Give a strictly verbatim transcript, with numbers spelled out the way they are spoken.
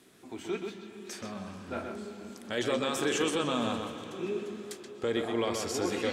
Pus-ut? Da. Aici la noastră e și o zonă periculoasă, să zic așa.